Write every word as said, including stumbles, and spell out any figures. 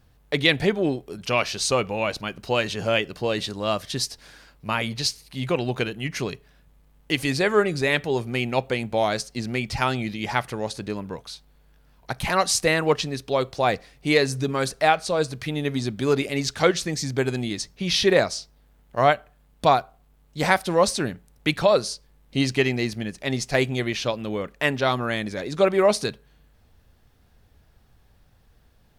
again, people, Josh, are so biased, mate. The players you hate, the players you love. Just, mate, you just you got to look at it neutrally. If there's ever an example of me not being biased, is me telling you that you have to roster Dylan Brooks. I cannot stand watching this bloke play. He has the most outsized opinion of his ability, and his coach thinks he's better than he is. He's shithouse, all right? But you have to roster him because he's getting these minutes and he's taking every shot in the world. And Ja Morant is out. He's got to be rostered.